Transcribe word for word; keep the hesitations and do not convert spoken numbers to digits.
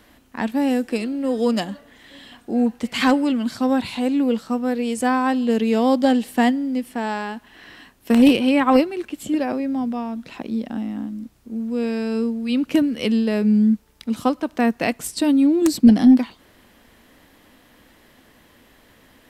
عارفة كأنه غنى، وبتتحول من خبر حلو لخبر يزعل، لرياضة، الفن. ف فهي هي عوامل كتير قوي مع بعض الحقيقة يعني. و... ويمكن ال... الخلطة بتاعت اكسترا نيوز من انجح